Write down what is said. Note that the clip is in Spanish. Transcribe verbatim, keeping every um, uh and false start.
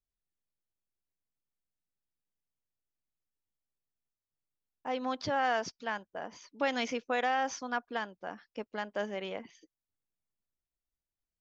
Hay muchas plantas. Bueno, y si fueras una planta, ¿qué planta serías?